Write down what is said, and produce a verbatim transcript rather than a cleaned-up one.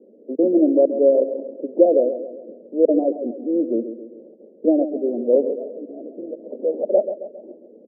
Aluminum web rails together, it's real nice and easy. You don't have to do any overlay. Go right up.